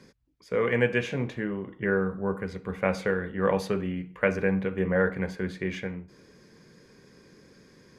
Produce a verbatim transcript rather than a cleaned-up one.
So in addition to your work as a professor, you're also the president of the American Association